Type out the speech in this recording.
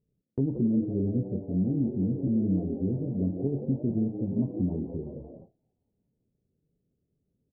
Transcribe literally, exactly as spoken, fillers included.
Sommige mensen willen liever vermomming minimaliseren dan collectieve winsten maximaliseren.